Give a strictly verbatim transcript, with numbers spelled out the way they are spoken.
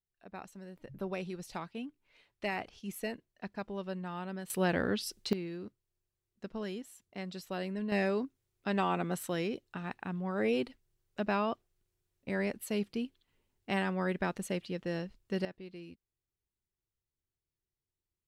about some of the, th- the way he was talking, that he sent a couple of anonymous letters to the police and just letting them know anonymously, I, I'm worried about Ariette's safety, and I'm worried about the safety of the, the deputy